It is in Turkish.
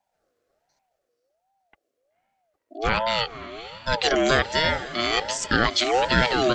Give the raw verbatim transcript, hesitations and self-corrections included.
Yani ödülüm nerede? Ee, biz acil müdahale